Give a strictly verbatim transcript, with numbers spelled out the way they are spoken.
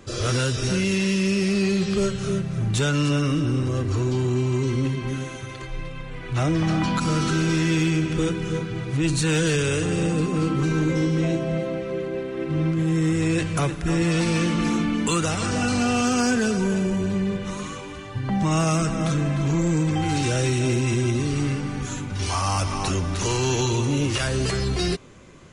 रदीप जन्मभूमि अंकदीप विजय भूमि में अपे उदार मातृभूमि आई मातृभूमि आई।